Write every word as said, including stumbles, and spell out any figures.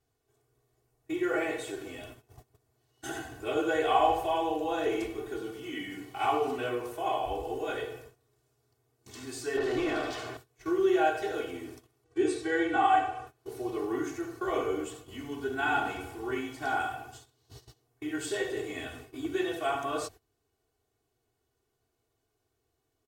Peter answered him, though they all fall away because of you, I will never fall away. Jesus said to him, truly I tell you, this very night, before the rooster crows, you will deny me three times. Peter said to him, even if I must